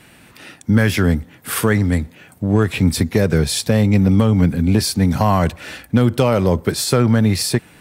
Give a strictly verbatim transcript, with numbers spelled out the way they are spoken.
Measuring, framing, working together, staying in the moment and listening hard. No dialogue, but so many sick